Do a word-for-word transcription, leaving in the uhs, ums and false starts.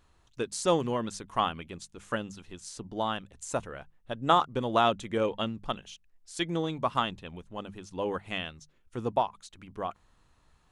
that so enormous a crime against the friends of his sublime et cetera had not been allowed to go unpunished, signaling behind him with one of his lower hands for the box to be brought.